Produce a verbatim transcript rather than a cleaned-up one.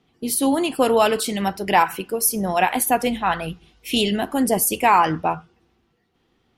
Il suo unico ruolo cinematografico sinora è stato in "Honey", film con Jessica Alba.